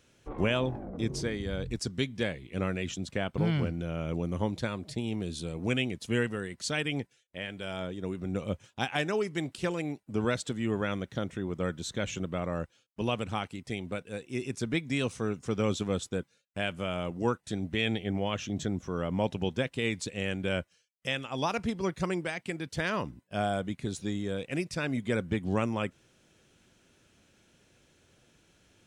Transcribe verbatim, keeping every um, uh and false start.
Well, it's a uh, it's a big day in our nation's capital mm. when uh, when the hometown team is uh, winning. It's very, very exciting, and uh, you know we've been uh, I, I know we've been killing the rest of you around the country with our discussion about our beloved hockey team, but uh, it, it's a big deal for for those of us that have uh, worked and been in Washington for uh, multiple decades, and uh, and a lot of people are coming back into town uh, because the uh, anytime you get a big run like